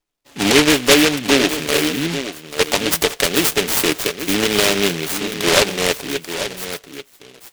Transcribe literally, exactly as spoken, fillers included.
Мы воздаем должное им, потому что в конечном счете именно они несут главный ответ.